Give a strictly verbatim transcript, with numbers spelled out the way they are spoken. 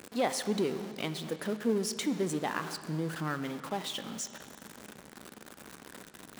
Yes, we do, answered the cook, who was too busy to ask the newcomer many questions.